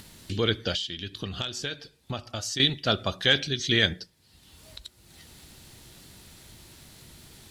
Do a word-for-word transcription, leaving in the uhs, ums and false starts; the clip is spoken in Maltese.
Bor it-taxxi li tkun ħalset ma' tqassim tal-pakkett lill-klijent.